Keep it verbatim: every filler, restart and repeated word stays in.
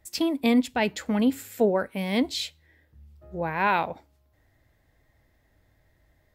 sixteen inch by twenty-four inch. Wow.